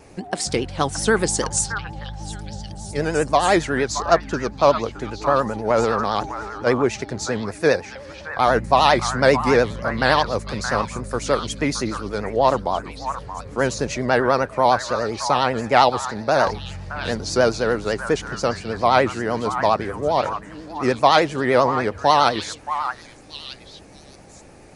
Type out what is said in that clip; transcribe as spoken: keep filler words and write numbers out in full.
of State Health Services. In an advisory, it's up to the public to determine whether or not they wish to consume the fish. Our advice may give amount of consumption for certain species within a water body. For instance, you may run across a sign in Galveston Bay and it says there is a fish consumption advisory on this body of water. The advisory only applies